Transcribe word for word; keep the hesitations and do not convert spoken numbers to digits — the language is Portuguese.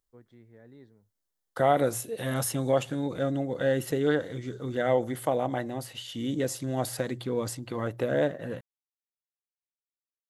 Ou de realismo? Caras, é assim, eu gosto, eu não, é isso aí eu, eu, já eu já ouvi falar, mas não assisti, e assim, uma série que eu, assim, que eu até